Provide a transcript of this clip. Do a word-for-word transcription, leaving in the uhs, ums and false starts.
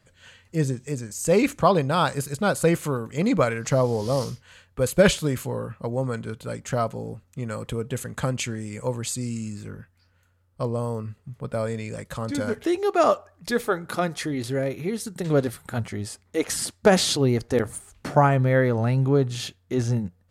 Is it is it safe? Probably not. It's it's not safe for anybody to travel alone, but especially for a woman to, to like travel, you know, to a different country, overseas, or alone without any like contact. Dude, the thing about different countries, right? Here's the thing about different countries, especially if their primary language isn't